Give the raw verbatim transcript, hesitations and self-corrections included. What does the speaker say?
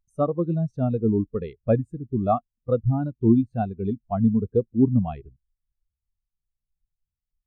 സർവകലാശാലകൾ ഉൾപ്പെടെ പരിസരത്തുള്ള പ്രധാന തൊഴിൽശാലകളിൽ പണിമുടക്ക് പൂർണ്ണമായിരുന്നു.